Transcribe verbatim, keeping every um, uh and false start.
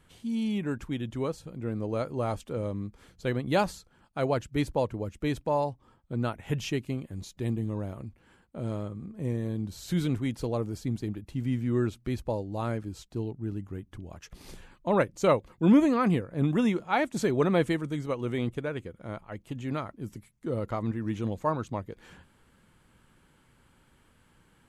Heater tweeted to us during the la- last um, segment, yes, I watch baseball to watch baseball, and not head shaking and standing around. Um, and Susan tweets, a lot of this seems aimed at T V viewers. Baseball live is still really great to watch. All right, so we're moving on here. And really, I have to say, one of my favorite things about living in Connecticut, uh, I kid you not, is the uh, Coventry Regional Farmers Market.